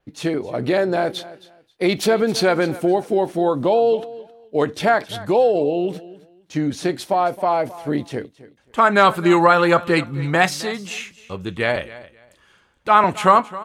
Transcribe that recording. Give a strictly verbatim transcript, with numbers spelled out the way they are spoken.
two. Again, that's eight seven seven, four four four, GOLD or text GOLD to six five five three two. Time now for the O'Reilly Update message of the day. Donald Trump